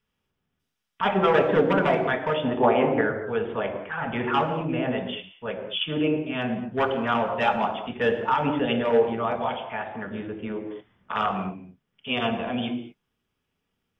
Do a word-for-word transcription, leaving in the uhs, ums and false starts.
I can relate to one of my, my questions going in here was like, God, dude, how do you manage like shooting and working out that much? Because obviously I know, you know, I've watched past interviews with you, um, and I mean,